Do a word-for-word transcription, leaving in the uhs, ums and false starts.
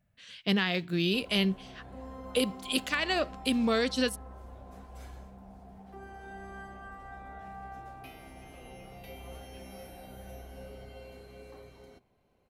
And I agree. And it it kind of emerged as